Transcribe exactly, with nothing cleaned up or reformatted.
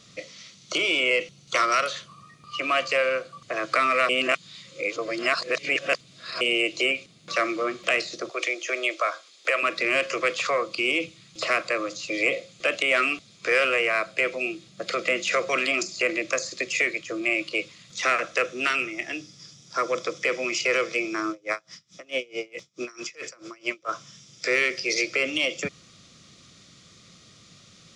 디 자갈 히마철 강라이나 이소바냐 디 잠본 다이스도 고팅 주니바 뼈마드네 두바초기 차다버치 따디양 별야 빼봉 토텐 초콜링스 젤리 따스도 추기 중에기 차답낭네 안 하고도 빼봉 셰럽링 나야 아니 낭초자 마임바 그 기릭변네